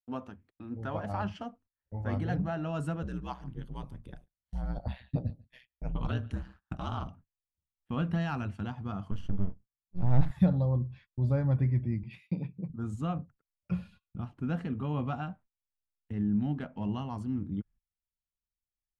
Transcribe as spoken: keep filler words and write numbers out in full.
يخبطك انت واقف على وبقى الشط، فيجي لك وبعدين. بقى اللي هو زبد البحر يخبطك يعني. آه، يا نهار فقلت أبيض. اه فقلت هي على الفلاح بقى اخش جوه. آه، يلا والله، وزي ما تيجي تيجي. بالظبط. رحت داخل جوه بقى، الموجة والله العظيم،